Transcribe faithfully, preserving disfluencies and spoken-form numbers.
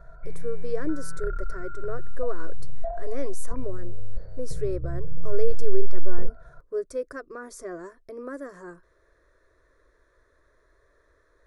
It will be understood that I do not go out, and then someone, Miss Raeburn or Lady Winterbourne, will take up Marcella and mother her.